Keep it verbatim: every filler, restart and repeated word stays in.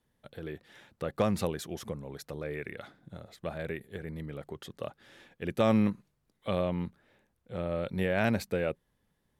eli, tai kansallisuskonnollista leiriä, vähän eri, eri nimillä kutsutaan. Eli tämä on, ähm, äh, niin äänestäjät